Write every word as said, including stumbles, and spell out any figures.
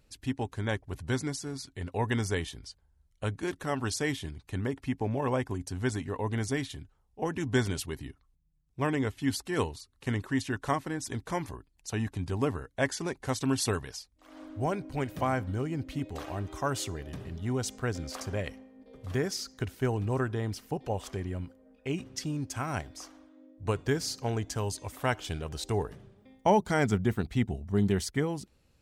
People connect with businesses and organizations. A good conversation can make people more likely to visit your organization or do business with you. Learning a few skills can increase your confidence and comfort so you can deliver excellent customer service. one point five million people are incarcerated in U S prisons today. This could fill Notre Dame's football stadium eighteen times. But this only tells a fraction of the story. All kinds of different people bring their skills